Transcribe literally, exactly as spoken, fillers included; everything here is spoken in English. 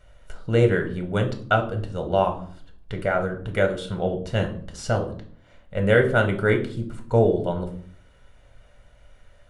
Later he went up into the loft to gather together some old tin to sell it, and there he found a great heap of gold on the